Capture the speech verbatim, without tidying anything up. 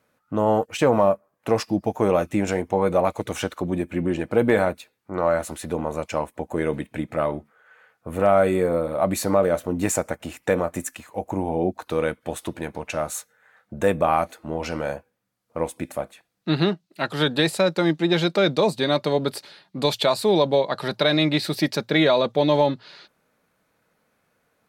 No, Števo ma trošku upokojil aj tým, že mi povedal, ako to všetko bude približne prebiehať. No a ja som si doma začal v pokoji robiť prípravu. Vraj, aby sme mali aspoň desať takých tematických okruhov, ktoré postupne počas debát môžeme rozpitvať. Uh-huh. Akože desať, to mi príde, že to je dosť. Je na to vôbec dosť času? Lebo akože tréningy sú síce tri, ale po novom